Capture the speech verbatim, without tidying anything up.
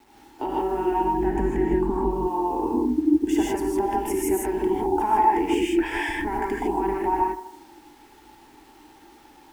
dată vreme că și-a dezvoltat obsesia pentru o carte și practic o care